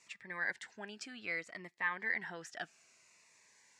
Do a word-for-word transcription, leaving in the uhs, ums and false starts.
entrepreneur of twenty-two years and the founder and host of